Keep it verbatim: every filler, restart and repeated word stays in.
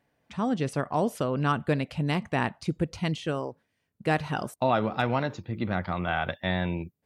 Dermatologists are also not going to connect that to potential gut health. Oh, I, I wanted to piggyback on that. And